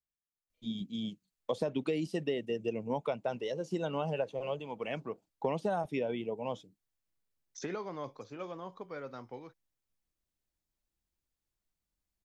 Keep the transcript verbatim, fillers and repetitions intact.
Y, y o sea, ¿tú qué dices de, de, de los nuevos cantantes? Ya sé si la nueva generación, el último, por ejemplo, ¿conoces a Fidaví? ¿Lo conoces? Sí lo conozco, sí lo conozco, pero tampoco